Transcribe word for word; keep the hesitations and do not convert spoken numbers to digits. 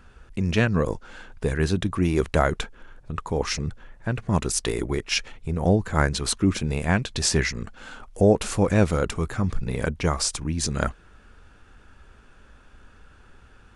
In general, there is a degree of doubt and caution and modesty which, in all kinds of scrutiny and decision, ought for ever to accompany a just reasoner.